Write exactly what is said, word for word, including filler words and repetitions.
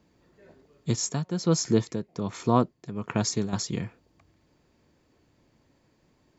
Its status was lifted to a flawed democracy last year